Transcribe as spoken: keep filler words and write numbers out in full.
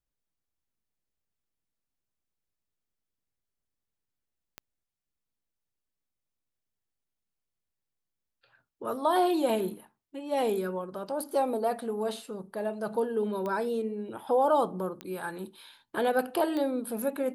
والله هي هي هي هي برضه هتعوز تعمل اكل ووش والكلام ده كله مواعين حوارات برضه يعني. انا بتكلم في فكرة